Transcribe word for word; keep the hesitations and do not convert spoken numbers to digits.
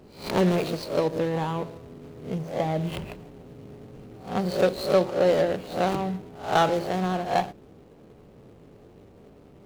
I might just filter it out instead. It's so, so clear, so obviously not effective.